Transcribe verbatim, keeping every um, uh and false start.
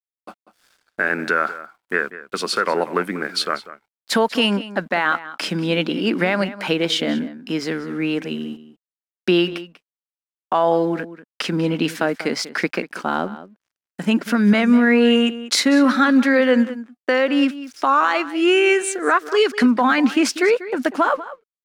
And uh, yeah, as I said, I love living there. So, talking about community, Randwick Petersham is a really big, old, community-focused cricket club. I think from memory, two hundred thirty-five years roughly of combined history of the club.